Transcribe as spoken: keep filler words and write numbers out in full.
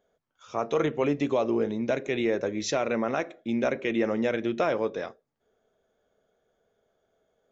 Jatorri politikoa duen indarkeria eta giza harremanak indarkerian oinarrituta egotea.